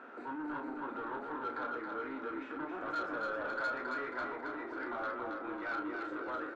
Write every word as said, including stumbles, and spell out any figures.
Unul for de locuri de categorii de mișto, asta categorie care a făcut extrema la Confundian, se pare.